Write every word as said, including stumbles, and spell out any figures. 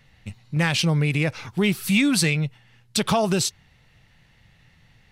national media refusing to call this